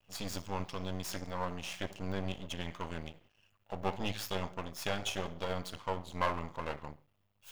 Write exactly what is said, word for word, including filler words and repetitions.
z włączonymi sygnałami świetlnymi i dźwiękowymi. Obok nich stoją policjanci oddający hołd zmarłym kolegom.